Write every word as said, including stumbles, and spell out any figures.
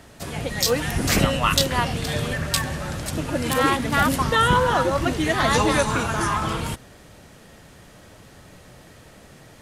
อุ้ยคืองานนี้คนหน้าหน้าหน้าแบบว่าเมื่อกี้จะถ่ายรูปกับปีก